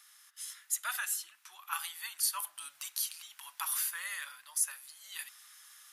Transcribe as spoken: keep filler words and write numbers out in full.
C'est pas facile pour arriver à une sorte de, d'équilibre parfait dans sa vie.